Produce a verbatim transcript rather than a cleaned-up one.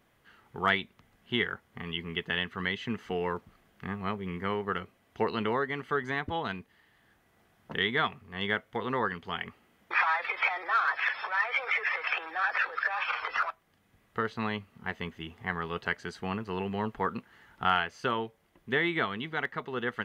right here, and you can get that information for, well, we can go over to Portland, Oregon, for example, and there you go. Now you got Portland, Oregon playing. five to ten knots, rising to fifteen knots with gusts to twenty. Personally, I think the Amarillo, Texas one is a little more important. Uh, so there you go, and you've got a couple of different